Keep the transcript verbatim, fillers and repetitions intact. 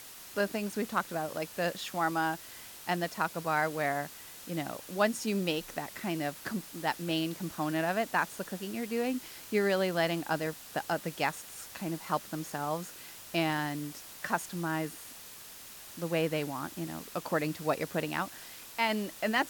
the things we've talked about, like the shawarma and the taco bar, where, you know, once you make that kind of com- that main component of it, that's the cooking you're doing. You're really letting other the, uh, the guests kind of help themselves and customize the way they want, you know, according to what you're putting out. And and that's